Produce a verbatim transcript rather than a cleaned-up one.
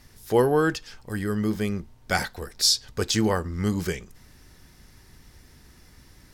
forward or you're moving backwards, but you are moving.